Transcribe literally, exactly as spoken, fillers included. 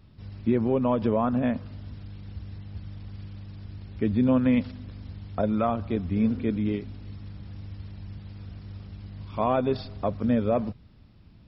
ये वो नौजवान हैं कि जिन्होंने अल्लाह के दीन के लिए खालिस अपने रब